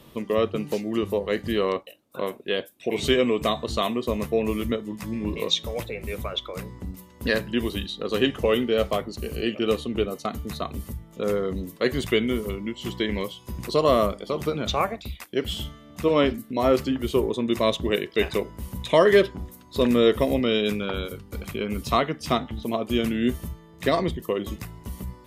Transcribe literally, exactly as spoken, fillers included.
som gør, at den får mulighed for rigtig at ja. Og, ja, producere noget damp og samle, så man får noget lidt mere volumen ud. Og skorsten, det er faktisk coiling. Ja, lige præcis. Altså helt coiling, det er faktisk ikke det, der som binder tanken sammen. Øhm, rigtig spændende og nyt system også. Og så er der, ja, så er der den her. Target. Jeps. Det var en meget stil, vi så, og som vi bare skulle have begge ja. to. Target, som øh, kommer med en, øh, en Target-tank, som har de her nye keramiske coils i.